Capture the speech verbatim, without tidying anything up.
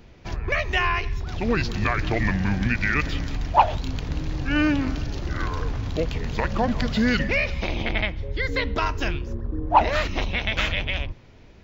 Night-night! It's always night on the moon, idiot. Mm. Bottoms, I can't get in. You said bottoms.